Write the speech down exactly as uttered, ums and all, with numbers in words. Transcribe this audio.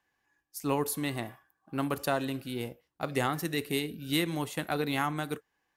Slots में है। Number चार लिंक ये है। अब ध्यान से देखिए, ये मोशन अगर यहाँ मैं अगर